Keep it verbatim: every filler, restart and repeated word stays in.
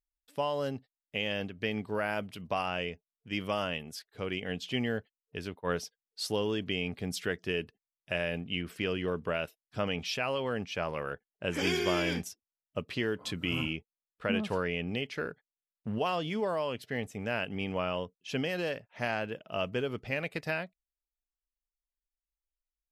fallen and been grabbed by the vines. Cody Ernst Junior is, of course, slowly being constricted, and you feel your breath coming shallower and shallower as these vines appear to be predatory in nature. While you are all experiencing that, meanwhile, Shamanda had a bit of a panic attack.